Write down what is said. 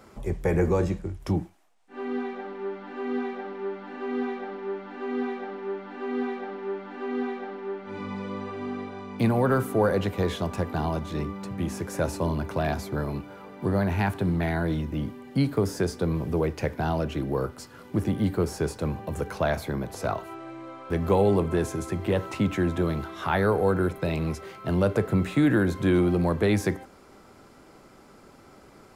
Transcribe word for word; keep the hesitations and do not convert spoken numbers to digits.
a pedagogical tool. In order for educational technology to be successful in the classroom, we're going to have to marry the ecosystem of the way technology works with the ecosystem of the classroom itself. The goal of this is to get teachers doing higher order things and let the computers do the more basic